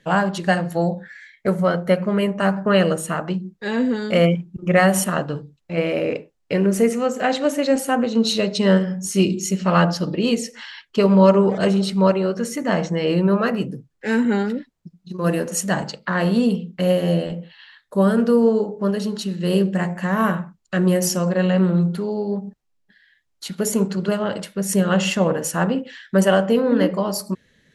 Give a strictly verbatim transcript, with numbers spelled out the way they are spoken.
lá, eu digo, ah, eu vou, eu vou até comentar com ela, sabe? Aham. É engraçado. É, eu não sei se você, acho que você já sabe, a gente já tinha se, se falado sobre isso, que eu moro, a gente mora em outra cidade, né? Eu e meu marido. Aham. A gente mora em outra cidade. Aí, é, quando, quando a gente veio pra cá, a minha sogra, ela é muito, tipo assim, tudo ela, tipo assim, ela chora, sabe? Mas ela tem um negócio